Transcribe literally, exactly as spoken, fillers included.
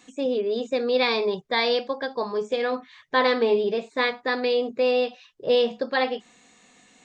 y dicen, mira, en esta época, ¿cómo hicieron para medir exactamente esto, para que